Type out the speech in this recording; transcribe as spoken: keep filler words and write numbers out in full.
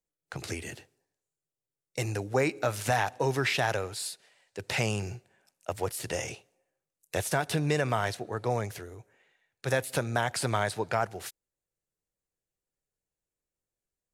completed. And the weight of that overshadows the pain of what's today. That's not to minimize what we're going through, but that's to maximize what God will